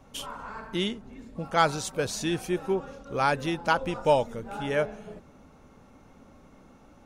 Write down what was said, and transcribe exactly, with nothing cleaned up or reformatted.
e um caso específico lá de Itapipoca, que é